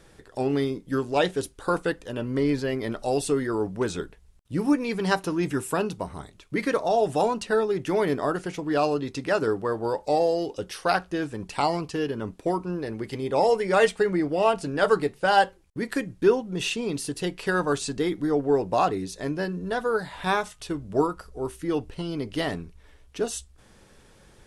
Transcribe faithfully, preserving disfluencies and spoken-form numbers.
Only your life is perfect and amazing, and also you're a wizard. You wouldn't even have to leave your friends behind. We could all voluntarily join an artificial reality together where we're all attractive and talented and important, and we can eat all the ice cream we want and never get fat. We could build machines to take care of our sedate real-world bodies and then never have to work or feel pain again. Just